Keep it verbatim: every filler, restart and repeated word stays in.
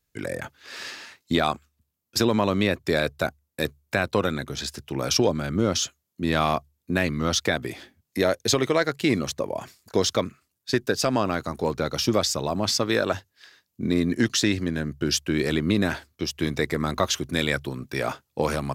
ylejä. Ja silloin mä aloin miettiä, että, että tämä todennäköisesti tulee Suomeen myös ja näin myös kävi. Ja se oli kyllä aika kiinnostavaa, koska sitten samaan aikaan, kun oltiin aika syvässä lamassa vielä, niin yksi ihminen pystyi, eli minä pystyin tekemään kaksikymmentäneljä tuntia ohjelma